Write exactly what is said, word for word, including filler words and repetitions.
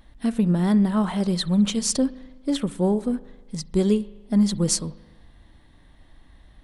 Every man now had his Winchester, his revolver, his billy, and his whistle.